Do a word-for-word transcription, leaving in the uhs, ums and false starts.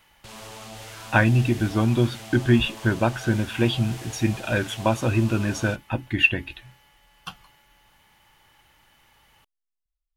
Einige besonders üppig bewachsene Flächen sind als Wasserhindernisse abgesteckt.